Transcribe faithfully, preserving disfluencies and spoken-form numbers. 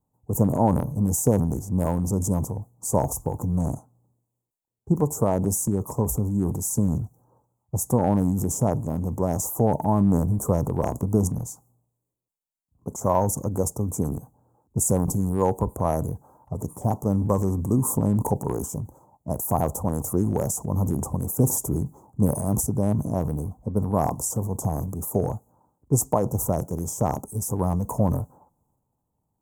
with an owner in his seventies known as a gentle, soft-spoken man. People tried to see a closer view of the scene. A store owner used a shotgun to blast four armed men who tried to rob the business. But Charles Augusto Junior, the seventeen-year-old proprietor of the Kaplan Brothers Blue Flame Corporation at five twenty-three West one hundred twenty-fifth Street near Amsterdam Avenue, had been robbed several times before, despite the fact that his shop is around the corner